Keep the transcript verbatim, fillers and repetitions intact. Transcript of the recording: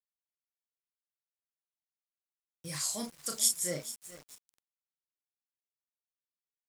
いやほんときつい。